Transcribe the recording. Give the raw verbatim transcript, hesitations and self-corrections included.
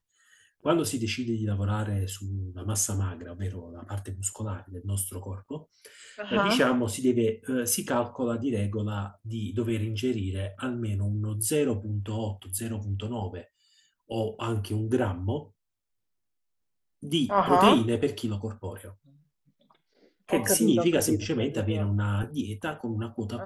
Quando si decide di lavorare sulla massa magra, ovvero la parte muscolare del nostro corpo, eh, Ah, diciamo si deve, eh, si calcola di regola di dover ingerire almeno uno zero virgola otto, zero virgola nove o anche un grammo di ah, proteine per chilo corporeo, ho che capito, ho significa capito, ho semplicemente avere capito. una dieta con una quota